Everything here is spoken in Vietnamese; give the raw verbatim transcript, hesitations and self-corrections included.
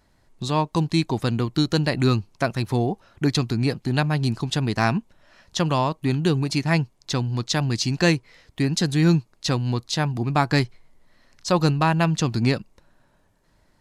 do Công ty Cổ phần Đầu tư Tân Đại Đường tặng thành phố, được trồng thử nghiệm từ năm hai nghìn không trăm mười tám. Trong đó, tuyến đường Nguyễn Chí Thanh trồng một trăm mười chín cây, tuyến Trần Duy Hưng trồng một trăm bốn mươi ba cây. Sau gần ba năm trồng thử nghiệm,